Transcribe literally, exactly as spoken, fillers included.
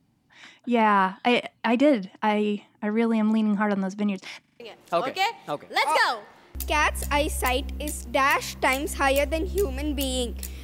Yeah, I I did. I I really am leaning hard on those vineyards. Okay. Okay. okay. Let's go. Cat's eyesight is dash times higher than human being.